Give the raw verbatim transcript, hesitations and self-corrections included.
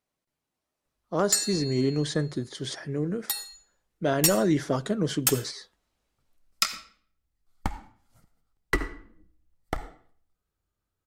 Ɣas tizmilin usant-d s useḥnunef, meɛna ad yeffeɣ kan useggas.